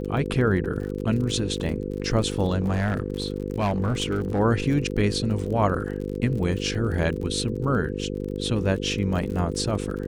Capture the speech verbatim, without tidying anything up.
I carried her, unresisting, trustful in my arms, while Mercer bore a huge basin of water, in which her head was submerged, so that she might not suffer.